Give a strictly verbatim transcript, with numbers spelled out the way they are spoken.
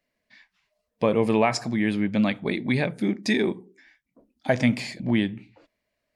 But over the last couple of years, we've been like, wait, we have food too. I think we had